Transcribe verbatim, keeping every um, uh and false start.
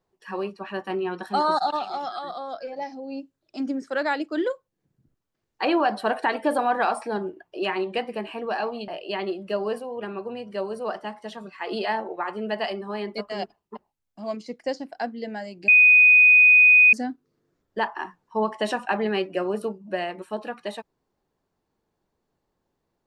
اتهويت واحدة تانية ودخلت اه اه اه السجن. اه اه يا لهوي، انتي متفرجة عليه كله؟ ايوه اتفرجت عليه كذا مرة اصلا، يعني بجد كان حلو قوي. يعني اتجوزوا، لما جم يتجوزوا وقتها اكتشف الحقيقة، وبعدين بدأ ان هو ايه ينتقم. ده؟ هو مش اكتشف قبل ما يتجوزها؟ لا هو اكتشف قبل ما يتجوزوا ب- بفترة، اكتشف